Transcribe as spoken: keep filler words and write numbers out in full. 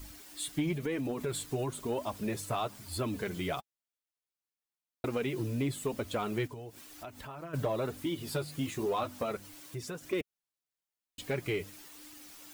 Speedway motor sports को अपने साथ जम कर लिया। फरवरी उन्नीस सौ पचानवे को अठारह डॉलर फी हिस्स की शुरुआत पर हिस्स के करके